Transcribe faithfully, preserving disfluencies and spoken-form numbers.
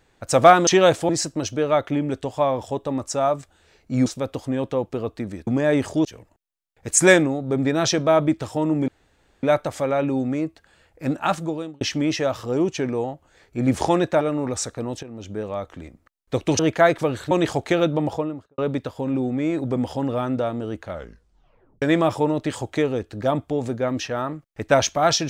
הצבא המכשיר האפרוניס את משבר האקלים לתוך הערכות המצב, איוס והתוכניות האופרטיביות, תחומי הייחוד שלו. אצלנו, במדינה שבה הביטחון הוא מילת הפעלה לאומית, אין אף גורם רשמי שהאחריות שלו היא לבחון את לנו לסכנות של משבר האקלים. דוקטור שריקאי כבר היא חוקרת במכון למחקרי ביטחון לאומי ובמכון ראנד האמריקאי. בשנים האחרונות היא חוקרת, גם פה וגם שם, את ההשפעה של